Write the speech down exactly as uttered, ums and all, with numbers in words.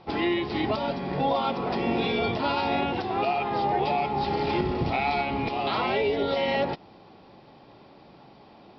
Wiki but what new time? That's what new time. I live.